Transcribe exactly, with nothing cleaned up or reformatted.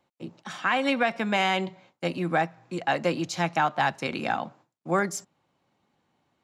I highly recommend that you rec- uh, that you check out that video. Words